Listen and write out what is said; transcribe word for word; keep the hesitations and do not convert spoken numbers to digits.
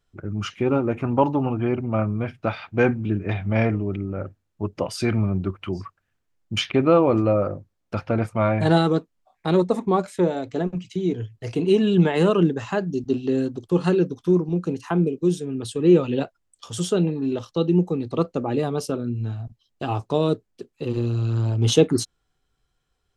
المشكلة، لكن برضو من غير ما نفتح باب للإهمال وال... والتقصير من الدكتور. مش كده ولا تختلف معايا؟ انا بت... انا بتفق معاك في كلام كتير، لكن ايه المعيار اللي بيحدد الدكتور؟ هل الدكتور ممكن يتحمل جزء من المسؤوليه ولا لا؟ خصوصا ان الاخطاء دي ممكن يترتب عليها مثلا اعاقات، آه، مشاكل